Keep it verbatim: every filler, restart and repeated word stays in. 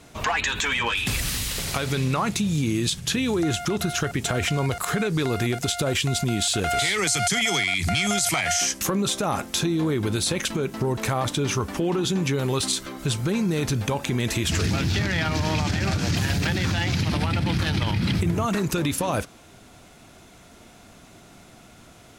Brighter to U E. Over ninety years, T U E has built its reputation on the credibility of the station's news service. Here is a T U E News Flash. From the start, T U E, with its expert broadcasters, reporters and journalists, has been there to document history. Well, cheerio all of you, and many thanks for the wonderful send-off. In nineteen thirty-five,